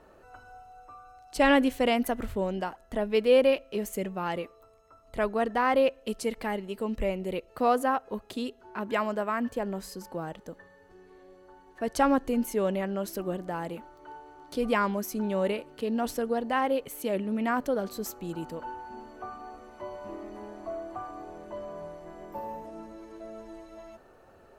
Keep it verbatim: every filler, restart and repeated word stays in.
C'è una differenza profonda tra vedere e osservare, tra guardare e cercare di comprendere cosa o chi abbiamo davanti al nostro sguardo. Facciamo attenzione al nostro guardare. Chiediamo, Signore, che il nostro guardare sia illuminato dal suo Spirito.